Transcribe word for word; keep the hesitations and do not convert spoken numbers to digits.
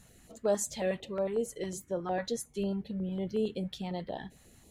Northwest Territories is the largest Dene community in Canada.